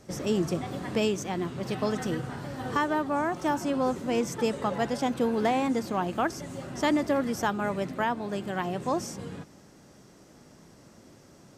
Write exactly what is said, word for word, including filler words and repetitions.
age, pace, and physicality. However, Chelsea will face stiff competition to land the strikers, centered this summer with Premier League rivals.